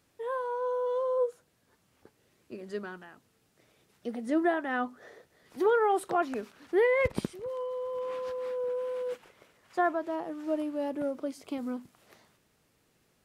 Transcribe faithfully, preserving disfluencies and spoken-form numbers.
You can zoom out now. You can zoom out now. Zoom out or I'll squash you. Sorry about that, everybody. We had to replace the camera.